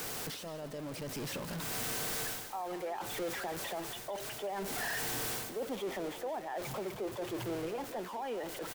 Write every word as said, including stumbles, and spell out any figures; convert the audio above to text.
klara demokratifrågan. Ja, men det är absolut självklart. Och eh, det är precis som det står här. Kollektivtrafikmyndigheten har ju ett